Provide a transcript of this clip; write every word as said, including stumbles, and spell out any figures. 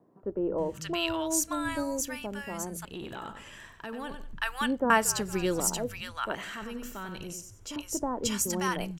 to be all to be all smiles, rainbows, and sunshine either. I want I want you guys to realize, to realize that having fun is just about just enjoyment.